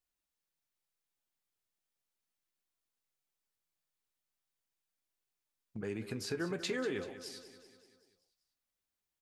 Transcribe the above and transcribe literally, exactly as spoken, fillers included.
Maybe consider materials.